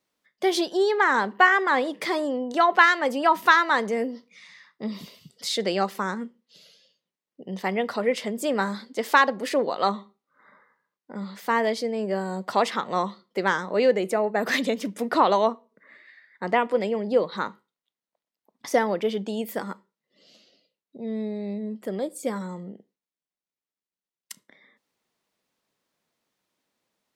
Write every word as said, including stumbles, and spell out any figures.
但是一嘛八嘛一看幺八嘛就要发嘛，就嗯是的要发，嗯反正考试成绩嘛，这发的不是我咯，嗯发的是那个考场咯，对吧？我又得交五百块钱去补考咯，啊当然不能用又哈，虽然我这是第一次哈，嗯怎么讲？